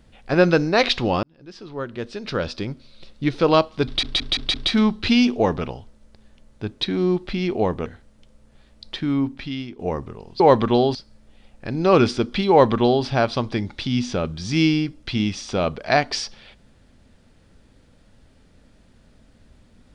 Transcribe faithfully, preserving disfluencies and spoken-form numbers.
And then the next one, and this is where it gets interesting, you fill up the two p orbital. The two p orbital. two p orbitals. Orbitals. And notice the p orbitals have something p sub z, p sub x.